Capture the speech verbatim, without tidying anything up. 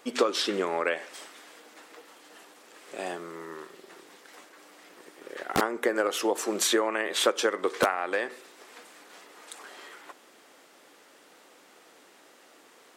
unito al Signore. Ehm, anche nella sua funzione sacerdotale,